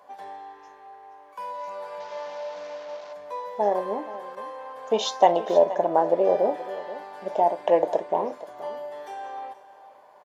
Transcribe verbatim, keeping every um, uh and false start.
பாருங்க, ஃபிஷ் தண்ணிக்குள்ளே இருக்கிற மாதிரி ஒரு ஒரு கேரக்டர் எடுத்திருக்கேன்.